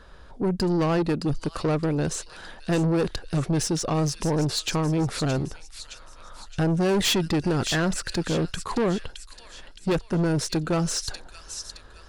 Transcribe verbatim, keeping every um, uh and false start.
were delighted with the cleverness and wit of Missus Osborne's charming friend, and though she did not ask to go to court, yet the most august